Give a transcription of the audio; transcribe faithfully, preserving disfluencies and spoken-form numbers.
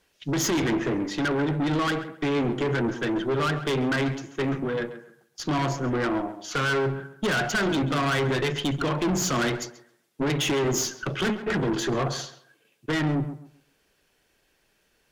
receiving things. You know, we, we like being given things. We like being made to think we're smarter than we are. So, yeah, I totally buy that if you've got insight which is applicable to us, then